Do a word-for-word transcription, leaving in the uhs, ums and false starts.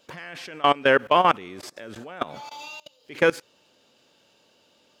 passion on their bodies as well. Because